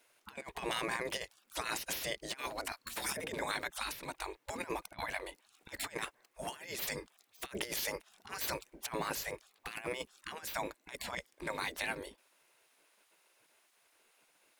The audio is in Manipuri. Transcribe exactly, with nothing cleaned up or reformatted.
ꯅꯨꯄꯥꯃꯥ ꯃꯌꯥꯝꯒꯤ ꯀ꯭ꯂꯥꯁ ꯑꯁꯤ ꯌꯥꯎꯕꯗ ꯈ꯭ꯋꯥꯏꯗꯒꯤ ꯅꯨꯡꯉꯥꯏꯕ ꯀ꯭ꯂꯥꯁ ꯃꯇꯝ ꯄꯨꯝꯅꯃꯛꯇ ꯑꯣꯏꯔꯝꯃꯤ꯫ ꯑꯩꯈꯣꯏꯅ ꯋꯥꯔꯤꯁꯤꯡ, ꯐꯥꯒꯤꯁꯤꯡ ꯑꯃꯁꯨꯡ ꯗ꯭ꯔꯃꯥꯁꯤꯡ ꯄꯥꯔꯝꯃꯤ ꯑꯃꯁꯨꯡ ꯑꯩꯈꯣꯏ ꯅꯨꯡꯉꯥꯏꯖꯔꯝꯃꯤ꯫